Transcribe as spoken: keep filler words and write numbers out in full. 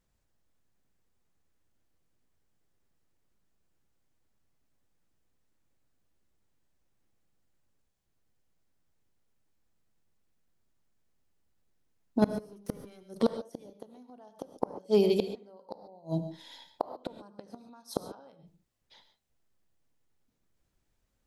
Mm, estoy viendo. Claro, si ya te mejoraste, puedes seguir yendo o, o tomar pesos más suaves.